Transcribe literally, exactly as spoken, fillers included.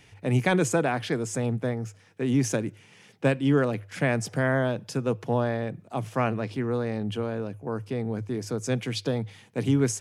And he kind of said actually the same things that you said, that you were like transparent to the point up front. Like he really enjoyed like working with you. So it's interesting that he was